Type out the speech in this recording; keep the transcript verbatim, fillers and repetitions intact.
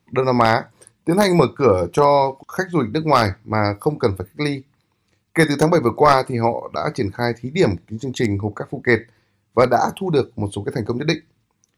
Đông Nam Á tiến hành mở cửa cho khách du lịch nước ngoài mà không cần phải cách ly. Kể từ tháng bảy vừa qua thì họ đã triển khai thí điểm cái chương trình Hộp Cát Phuket và đã thu được một số cái thành công nhất định.